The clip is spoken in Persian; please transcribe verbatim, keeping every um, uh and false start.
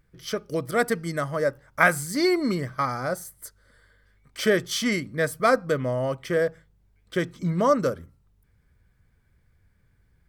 چه قدرت بی‌نهایت عظیمی هست که چی نسبت به ما که که ایمان داریم.